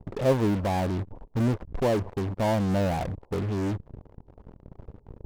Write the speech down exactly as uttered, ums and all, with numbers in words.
Everybody in this place has gone mad, said he.